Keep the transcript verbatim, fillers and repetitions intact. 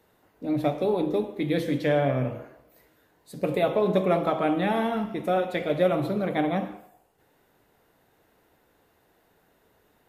yang satu untuk video switcher. Seperti apa untuk kelengkapannya, kita cek aja langsung rekan-rekan.